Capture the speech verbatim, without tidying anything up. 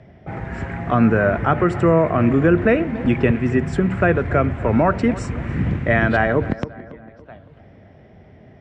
on the Apple Store, on Google Play. You can visit swim to fly dot com for more tips, and I hope